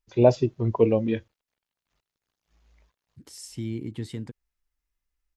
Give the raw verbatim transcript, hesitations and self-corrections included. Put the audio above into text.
clásico en Colombia. Sí, yo siento